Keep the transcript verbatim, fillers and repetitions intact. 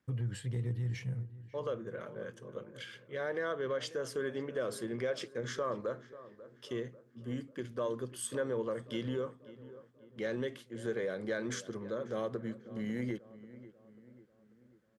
Bu duygusu geliyor diye düşünüyorum. Olabilir abi, evet olabilir. Yani abi başta söylediğim bir daha söyleyeyim. Gerçekten şu anda ki büyük bir dalga tsunami olarak geliyor. Gelmek üzere yani gelmiş durumda. Daha da büyük büyüğü geliyor.